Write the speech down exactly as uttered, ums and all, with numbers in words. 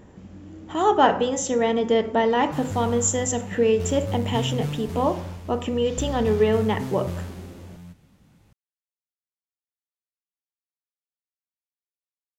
How about being serenaded by live performances of creative and passionate people while commuting on the rail network?